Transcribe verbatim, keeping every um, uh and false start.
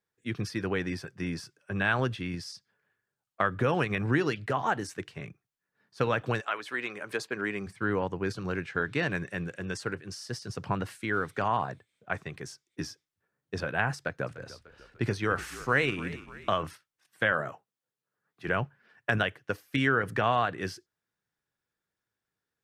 you can see the way these these analogies are going, and really God is the king. So like when I was reading, I've just been reading through all the wisdom literature again, and and and the sort of insistence upon the fear of God, I think is is is an aspect of this, because you're afraid of Pharaoh, you know, and like the fear of God is